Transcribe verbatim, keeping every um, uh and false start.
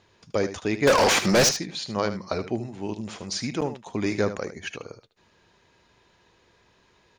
Beiträge auf Massives neuem Album wurden von Sido und Kollegah beigesteuert.